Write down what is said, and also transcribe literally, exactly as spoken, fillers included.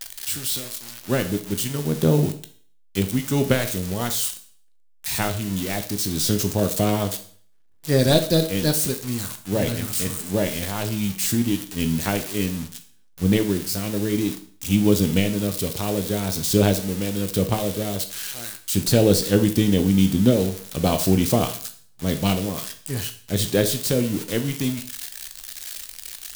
True self. Right, but but you know what though? If we go back and watch how he reacted to the Central Park Five, yeah, that that, and, that flipped me out. Right, and, and, right, and how he treated and how and when they were exonerated, he wasn't man enough to apologize, and still hasn't been man enough to apologize. Right. Should tell us everything that we need to know about forty-five. Like bottom line, yeah, that should that should tell you everything.